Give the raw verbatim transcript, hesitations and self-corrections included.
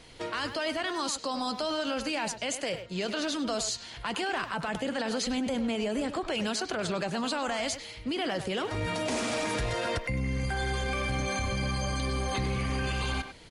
Actualizaremos como todos los días este y otros asuntos. ¿A qué hora? A partir de las dos y veinte en Mediodía Cope. Y nosotros lo que hacemos ahora es mirar al cielo.